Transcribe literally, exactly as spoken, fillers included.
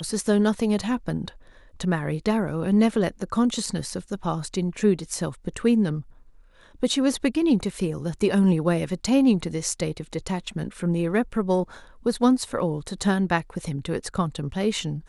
as though nothing had happened, to marry Darrow and never let the consciousness of the past intrude itself between them. But she was beginning to feel that the only way of attaining to this state of detachment from the irreparable was once for all to turn back with him to its contemplation,